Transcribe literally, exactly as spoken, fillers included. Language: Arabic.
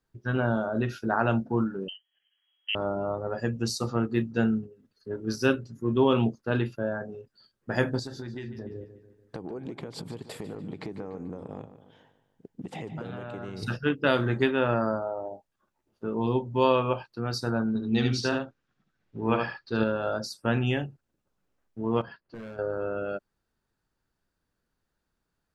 إن أنا ألف العالم كله يعني. أنا بحب السفر جدا، بالذات في دول مختلفة يعني. بحب أسافر جدا يعني. طب قول لي كده، سافرت فين قبل كده ولا بتحب اماكن أنا ايه؟ سافرت قبل كده في أوروبا، رحت مثلا النمسا، ورحت آه، أسبانيا، ورحت آه،